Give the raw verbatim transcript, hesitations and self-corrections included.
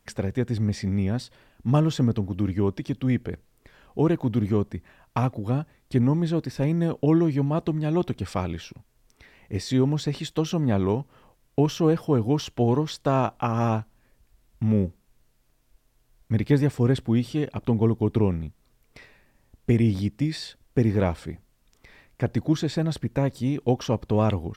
εκστρατεία της Μεσσηνίας, μάλωσε με τον Κουντουριώτη και του είπε: «Ωρε Κουντουριώτη, άκουγα και νόμιζα ότι θα είναι όλο γεμάτο μυαλό το κεφάλι σου. Εσύ όμως έχεις τόσο μυαλό όσο έχω εγώ σπόρο στα α μου». Μερικές διαφορές που είχε από τον Κολοκοτρώνη. Περιηγητής περιγράφει: «Κατοικούσε σε ένα σπιτάκι όξω από το Άργος.